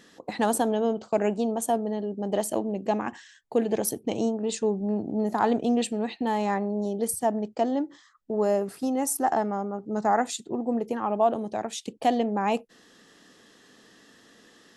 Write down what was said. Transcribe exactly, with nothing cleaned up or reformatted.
احنا مثلا لما متخرجين مثلا من المدرسة ومن الجامعة، كل دراستنا انجليش وبنتعلم انجليش من واحنا يعني لسه بنتكلم. وفي ناس لا ما, ما, ما تعرفش تقول جملتين على بعض، او ما تعرفش تتكلم معاك.